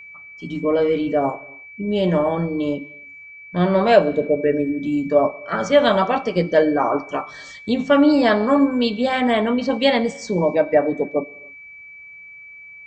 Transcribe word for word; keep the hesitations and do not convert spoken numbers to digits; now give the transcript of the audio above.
Ti dico la verità, i miei nonni non hanno mai avuto problemi di udito, ah, sia da una parte che dall'altra. In famiglia non mi viene, non mi sovviene nessuno che abbia avuto problemi.